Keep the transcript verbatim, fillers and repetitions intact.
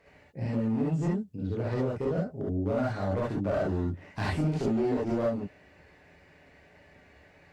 احنا ننزل نزول حلوة كده، وانا هعرفك بقى ال... هحكيلك الليلة دي بقى